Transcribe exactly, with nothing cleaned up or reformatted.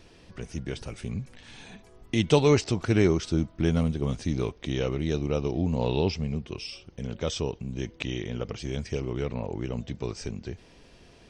principio hasta el fin. Y todo esto creo, estoy plenamente convencido, que habría durado uno o dos minutos en el caso de que en la presidencia del gobierno hubiera un tipo decente,